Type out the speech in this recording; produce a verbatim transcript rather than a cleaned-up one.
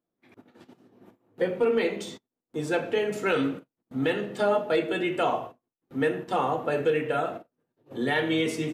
Peppermint is obtained from Mentha piperita, Mentha piperita, Lamiaceae